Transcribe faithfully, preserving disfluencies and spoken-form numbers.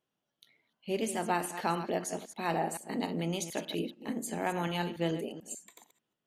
It is a vast complex of palace and administrative and ceremonial buildings.